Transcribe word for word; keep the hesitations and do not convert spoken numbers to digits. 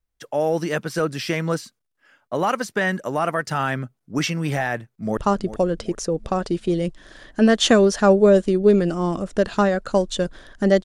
to all the episodes of Shameless. A lot of us spend a lot of our time wishing we had more party more, politics more. or party feeling, and that shows how worthy women are of that higher culture, and that